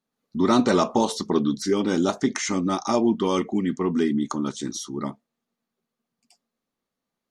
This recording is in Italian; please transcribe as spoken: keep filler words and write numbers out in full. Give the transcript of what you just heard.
Durante la post-produzione la fiction ha avuto alcuni problemi con la censura.